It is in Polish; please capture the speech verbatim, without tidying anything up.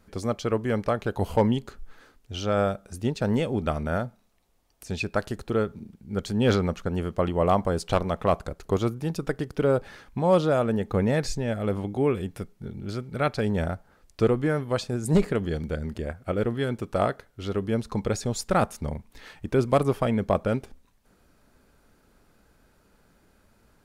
To znaczy robiłem tak jako chomik, że zdjęcia nieudane, w sensie takie, które, znaczy nie, że na przykład nie wypaliła lampa, jest czarna klatka, tylko że zdjęcia takie, które może, ale niekoniecznie, ale w ogóle, i to, że raczej nie, to robiłem właśnie, z nich robiłem D N G, ale robiłem to tak, że robiłem z kompresją stratną. I to jest bardzo fajny patent.